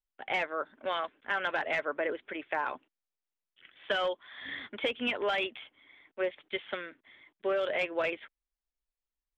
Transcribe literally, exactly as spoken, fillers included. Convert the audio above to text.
ever. Well, I don't know about ever, but it was pretty foul. So I'm taking it light with just some boiled egg whites.